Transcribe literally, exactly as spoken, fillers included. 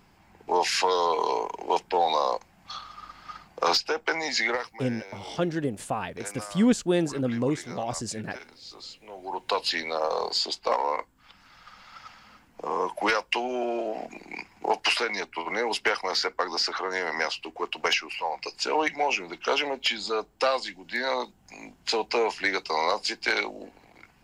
в, в пълна степен. Изиграхме in one hundred five. It's the fewest wins and the most losses in that. С много ротации на състава, която в последния турнир успяхме все пак да съхраним мястото, което беше основната цел, и можем да кажем, че за тази година целта в Лигата на нациите